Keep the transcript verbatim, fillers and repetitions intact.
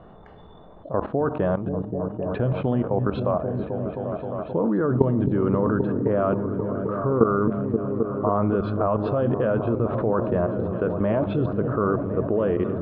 Our fork end intentionally oversized. So what we are going to do in order to add curve on this outside edge of the fork end that matches the curve of the blade